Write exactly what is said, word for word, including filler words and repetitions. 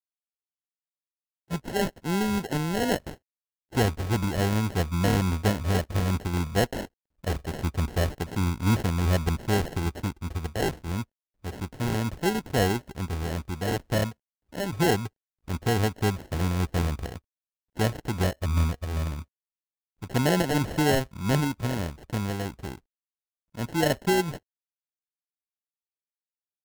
I just need a minute, said the Hidden Aliens of Man Resent Hat Hand to Rebecca, after she confessed that she recently had been forced to retreat into the bathroom, where she turned fully clothed into her empty bathtub and hid until her kids finally found her, just to get a minute alone. It's a minute I'm sure many parents can relate to. And to our kids,